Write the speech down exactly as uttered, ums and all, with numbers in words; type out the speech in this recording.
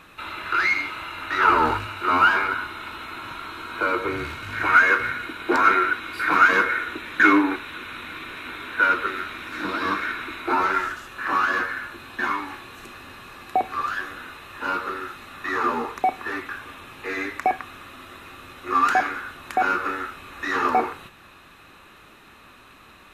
three zero nine seven five one five two seven five one five two nine seven zero six eight nine seven zero.